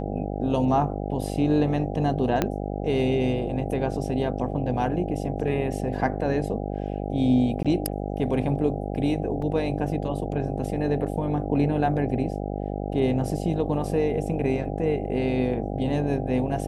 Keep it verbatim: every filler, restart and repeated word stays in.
lo más posiblemente natural. Eh, en este caso sería Apart from the Marley, que siempre se jacta de eso, y Creed, que por ejemplo Creed ocupa en casi todas sus presentaciones de perfume masculino el ambergris, que no sé si lo conoce ese ingrediente, eh, viene desde una